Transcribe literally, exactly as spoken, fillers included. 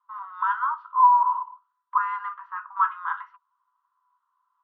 como humanos o pueden empezar como animales?